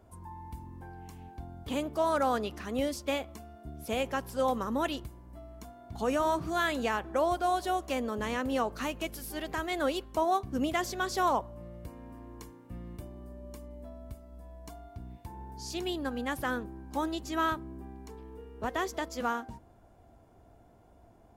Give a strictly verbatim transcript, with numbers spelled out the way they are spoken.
健康労に加入して生活を守り、雇用不安や労働条件の悩みを解決するための一歩を踏み出しましょう。市民の皆さん、こんにちは。私たちは